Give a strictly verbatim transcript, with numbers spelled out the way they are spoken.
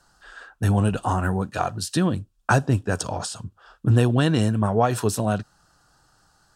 They wanted to honor what God was doing. I think that's awesome. When they went in, my wife wasn't allowed to